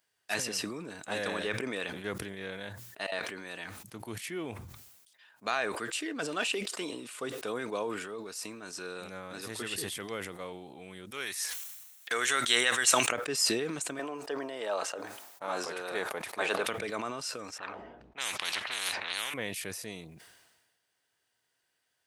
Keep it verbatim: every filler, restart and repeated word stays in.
Essa é a segunda? Ah, é, então ali é a primeira. Viu a primeira, né? É, a primeira. Tu curtiu? Bah, eu curti, mas eu não achei que tem, foi tão igual o jogo, assim, mas, uh, não, mas eu curti. Você chegou a jogar o um e o dois? Eu joguei a versão pra P C, mas também não terminei ela, sabe? Ah, mas, pode crer, pode crer. Mas já deu pra pegar uma noção, sabe? Não, pode crer. Realmente, assim...